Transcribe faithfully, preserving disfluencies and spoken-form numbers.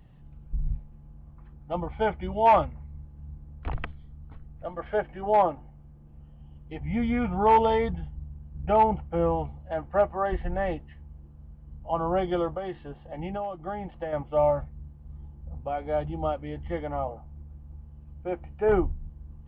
Number fifty-one. Number fifty-one. If you use Rolaids, Doan's pills, and Preparation H on a regular basis, and you know what green stamps are, by God, you might be a chicken hauler. fifty-two.